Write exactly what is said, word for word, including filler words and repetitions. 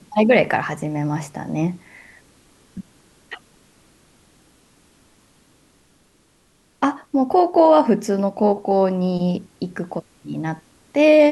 歳ぐらいから始めましたね。あ、もう高校は普通の高校に行くことになって、